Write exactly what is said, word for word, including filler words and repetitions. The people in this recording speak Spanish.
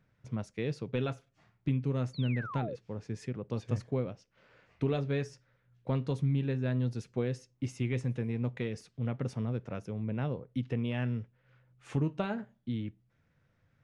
más que eso. Ve las pinturas neandertales, por así decirlo, todas sí. estas cuevas. Tú las ves cuántos miles de años después y sigues entendiendo que es una persona detrás de un venado. Y tenían fruta y